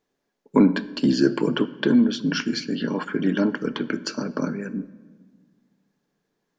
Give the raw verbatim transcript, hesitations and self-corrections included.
Und diese Produkte müssen schließlich auch für die Landwirte bezahlbar werden.